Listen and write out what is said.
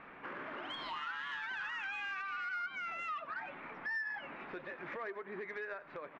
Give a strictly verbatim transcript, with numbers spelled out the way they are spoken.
So, Fry, what do you think of it, that toy?